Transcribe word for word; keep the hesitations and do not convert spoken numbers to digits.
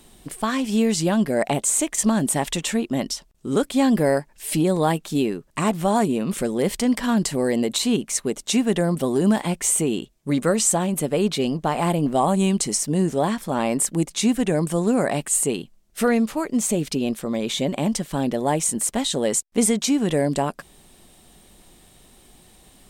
Five years younger at six months after treatment. Look younger, feel like you. Add volume for lift and contour in the cheeks with Juvederm Voluma X C. Reverse signs of aging by adding volume to smooth laugh lines with Juvederm Volure X C. For important safety information and to find a licensed specialist, visit Juvederm dot com.